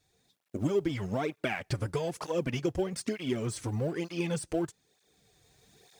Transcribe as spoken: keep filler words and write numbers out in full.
We'll be right back to the Golf Club at Eagle Point Studios for more Indiana sports.